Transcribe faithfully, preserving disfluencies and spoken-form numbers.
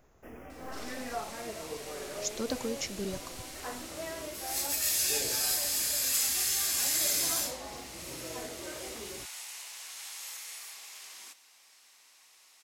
Что такое чебурек?